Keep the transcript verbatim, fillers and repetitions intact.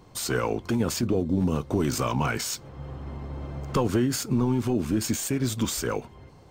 céu tenha sido alguma coisa a mais. Talvez não envolvesse seres do céu.